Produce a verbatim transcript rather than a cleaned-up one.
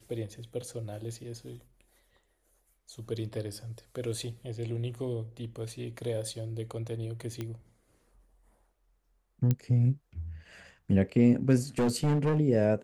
experiencias personales y eso, y súper interesante. Pero sí, es el único tipo así de creación de contenido que sigo. Ok. Mira que, pues yo sí en realidad